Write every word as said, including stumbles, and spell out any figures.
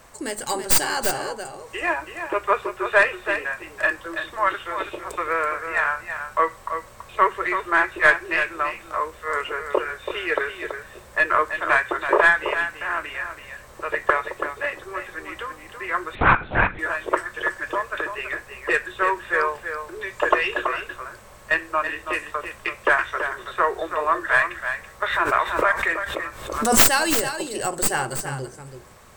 Met de ambassade. Ja, dat was op de vijftiende. En toen s'morgens hadden we ja, ook, ook zoveel informatie uit Nederland over het virus. En ook vanuit Australië en Italië. Dat ik dacht, nee, dat moeten we niet doen. Die ambassade staat nu hartstikke druk met andere dingen. Die hebben zoveel nu te regelen. En dan is dit wat ik daar zo onbelangrijk. We gaan de afspraak kennen. Wat zou je op die ambassade gaan doen?